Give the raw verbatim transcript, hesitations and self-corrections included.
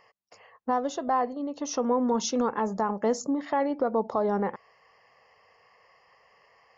روش بعدی اینه که شما ماشین رو از دم قسط میخرید و با پایان